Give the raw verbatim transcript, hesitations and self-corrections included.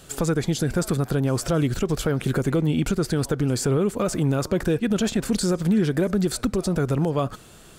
w fazę technicznych testów na terenie Australii, które potrwają kilka tygodni i przetestują stabilność serwerów oraz inne aspekty. Jednocześnie twórcy zapewnili, że gra będzie w stu procentach darmowa.